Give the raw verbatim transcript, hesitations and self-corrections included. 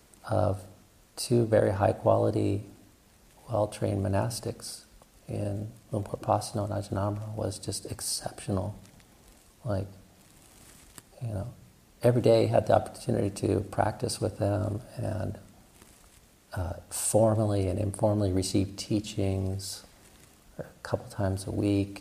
of two very high-quality, well-trained monastics in Lumpur Pasano and Ajahn Amaro was just exceptional. Like, you know, every day had the opportunity to practice with them and uh, formally and informally receive teachings a couple times a week.